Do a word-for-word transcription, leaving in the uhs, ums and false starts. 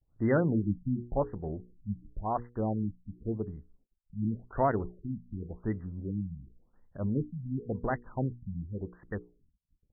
The only disease possible is passed down into poverty. You must try to escape the sedges wound, unless you get the black huntsman you had expected.